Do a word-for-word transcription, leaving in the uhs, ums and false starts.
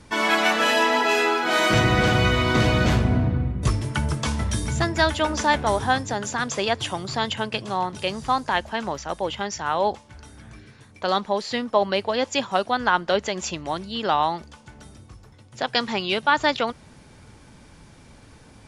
新州中西部鄉鎮三死一重傷槍擊案，警方大規模搜捕槍手。特朗普宣布美國一支海軍艦隊正前往伊朗。習近平與巴西總